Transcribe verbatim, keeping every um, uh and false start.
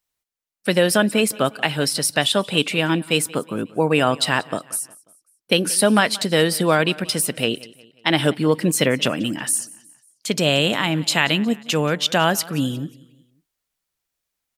For those on Facebook, I host a special Patreon Facebook group where we all chat books. Thanks so much to those who already participate, and I hope you will consider joining us. Today, I am chatting with George Dawes Green,